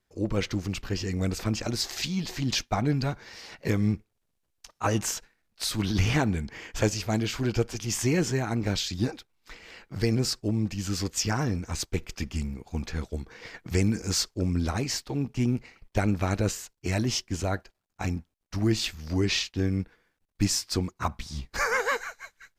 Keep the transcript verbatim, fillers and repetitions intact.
Oberstufensprecher irgendwann. Das fand ich alles viel, viel spannender ähm, als zu lernen. Das heißt, ich war in der Schule tatsächlich sehr, sehr engagiert, wenn es um diese sozialen Aspekte ging rundherum. Wenn es um Leistung ging, dann war das ehrlich gesagt ein Durchwursteln bis zum Abi.